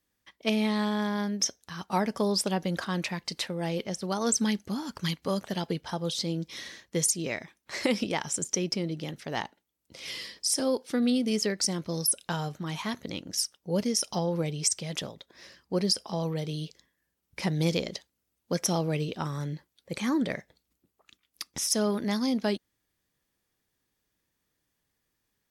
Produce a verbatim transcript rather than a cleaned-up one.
and uh, articles that I've been contracted to write, as well as my book, my book that I'll be publishing this year. Yeah, so stay tuned again for that. So for me, these are examples of my happenings. What is already scheduled? What is already committed? What's already on the calendar? So now I invite